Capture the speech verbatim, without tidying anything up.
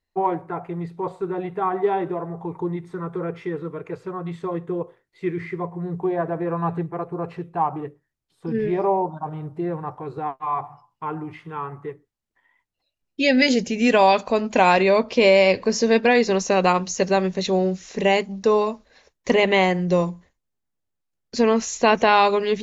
volta che mi sposto dall'Italia e dormo col condizionatore acceso, perché sennò di solito si riusciva comunque ad avere una temperatura accettabile. Sto Mm. giro veramente è una cosa allucinante. Io invece ti dirò al contrario che questo febbraio sono stata ad Amsterdam e facevo un freddo tremendo. Sono stata con mio